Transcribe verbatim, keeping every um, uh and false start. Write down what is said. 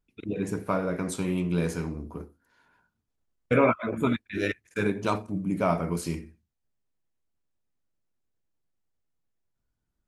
Vedere se fare la canzone in inglese comunque. Però la canzone deve essere già pubblicata così.